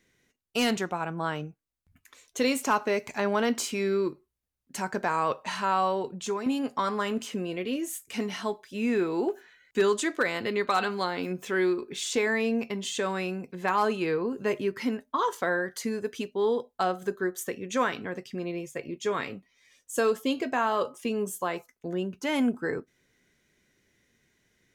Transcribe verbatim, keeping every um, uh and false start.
and your bottom line. Today's topic, I wanted to talk about how joining online communities can help you build your brand and your bottom line through sharing and showing value that you can offer to the people of the groups that you join or the communities that you join. So think about things like LinkedIn group.